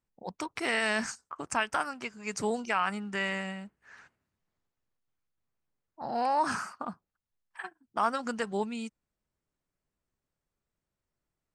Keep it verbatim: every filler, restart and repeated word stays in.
어떻게, 그거 잘 따는 게 그게 좋은 게 아닌데. 어, 나는 근데 몸이,